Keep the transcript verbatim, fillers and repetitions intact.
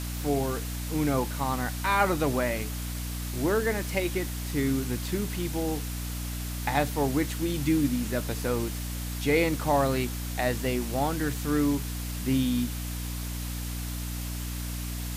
for Uno Connor out of the way. We're going to take it to the two people as for which we do these episodes, Jay and Carly, as they wander through the